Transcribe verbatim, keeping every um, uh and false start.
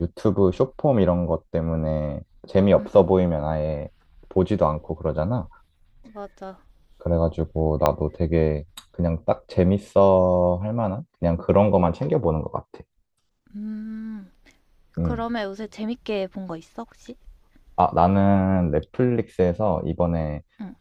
유튜브 쇼폼 이런 것 때문에 재미없어 음, 보이면 아예 보지도 않고 그러잖아. 맞아. 그래가지고 나도 되게 그냥 딱 재밌어 할 만한 그냥 그런 것만 챙겨보는 것 같아. 음, 음. 그러면 요새 재밌게 본 거 있어, 혹시? 아, 나는 넷플릭스에서 이번에 응.